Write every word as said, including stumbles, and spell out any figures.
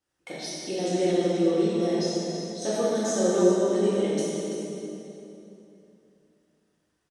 I les granodiorites s'ha format sauró de diferents tipus.